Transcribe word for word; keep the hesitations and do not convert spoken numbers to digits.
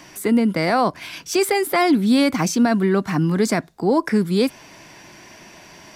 쓰는데요. 씻은 쌀 위에 다시마 물로 밥물을 잡고 그 위에